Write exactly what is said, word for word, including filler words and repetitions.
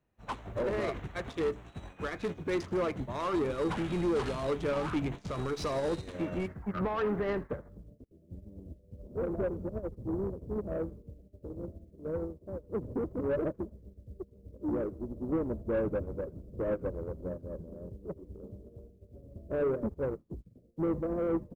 Hey, Ratchet. Ratchet's basically like Mario. He can do a wall jump, he can somersault. Yeah. He, he's Mario's ancestor. Well, then, yes, we have... Yeah, you wouldn't have died on that, died on that right now. Oh, yeah, so, Mario